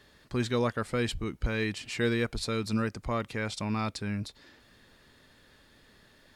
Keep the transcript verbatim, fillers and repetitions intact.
Please go like our Facebook page, share the episodes, and rate the podcast on iTunes.